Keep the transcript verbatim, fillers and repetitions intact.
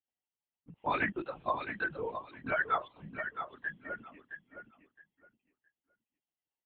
fall into the fall into the wall, get out, get out, get out, get out.